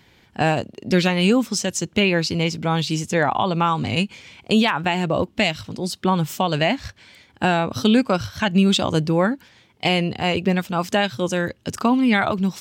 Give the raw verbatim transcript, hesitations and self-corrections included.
Uh, er zijn heel veel Z Z P'ers in deze branche, die zitten er allemaal mee. En ja, wij hebben ook pech, want onze plannen vallen weg. Uh, gelukkig gaat nieuws altijd door. En uh, ik ben ervan overtuigd dat er het komende jaar ook nog